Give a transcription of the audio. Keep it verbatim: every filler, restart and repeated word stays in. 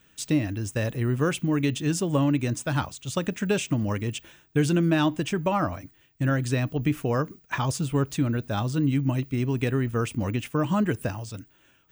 understand is that a reverse mortgage is a loan against the house. Just like a traditional mortgage, there's an amount that you're borrowing. In our example before, house is worth two hundred thousand dollars. You might be able to get a reverse mortgage for one hundred thousand dollars.